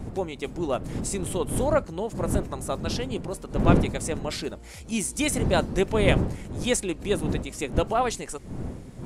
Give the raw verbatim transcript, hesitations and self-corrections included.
помните, было семьсот сорок, но в процентном соотношении просто добавьте ко всем машинам. И здесь, ребят, ДПМ, если без вот этих всех добавочных...